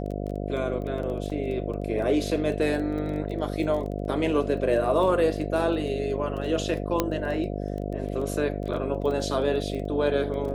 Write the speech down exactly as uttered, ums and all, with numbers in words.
Claro, claro, sí, porque ahí se meten, imagino, también los depredadores y tal, y bueno, ellos se esconden ahí, entonces, claro, no pueden saber si tú eres un